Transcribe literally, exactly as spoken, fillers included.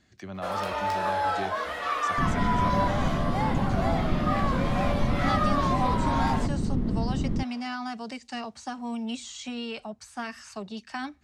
Tým naozaj tých vodách, kde sa chceme zabrať. Na dennú konzumáciu sú dôležité minerálne vody, ktoré obsahujú nižší obsah sodíka.